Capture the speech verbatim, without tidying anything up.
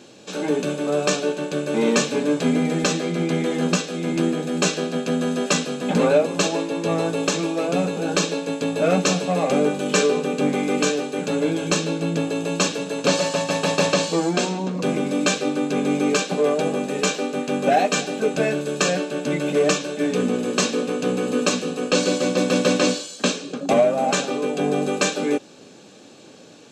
Christmas into the year with you. Twelve months, eleven of a heart so sweet and true. Oh, leave me a promise, that's the best that you can do. All I